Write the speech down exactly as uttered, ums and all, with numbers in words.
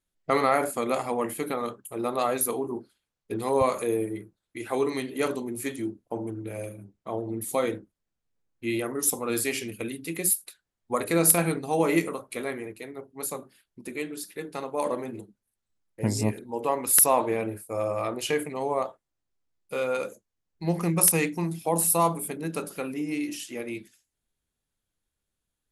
أيوة أنا عارف. لا هو الفكرة اللي أنا عايز أقوله إن هو آه، بيحولوا من ياخدوا من فيديو أو من آه، أو من فايل، يعملوا سمرايزيشن يخليه تكست، وبعد كده سهل إن هو يقرأ الكلام، يعني كأنك مثلا أنت جاي له سكريبت أنا بقرأ منه. يعني بالظبط. الموضوع مش صعب يعني، فأنا شايف إن هو آه، ممكن، بس هيكون الحوار صعب في إن أنت تخليه ش- يعني